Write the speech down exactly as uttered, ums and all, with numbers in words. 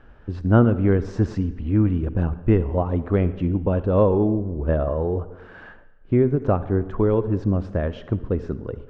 There's none of your sissy beauty about Bill, I grant you, but oh, well. Here the doctor twirled his mustache complacently.